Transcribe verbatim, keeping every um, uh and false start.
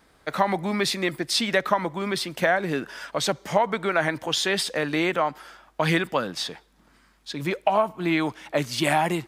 Der kommer Gud med sin empati, der kommer Gud med sin kærlighed, og så påbegynder han en proces af lægedom og helbredelse. Så kan vi opleve, at hjertet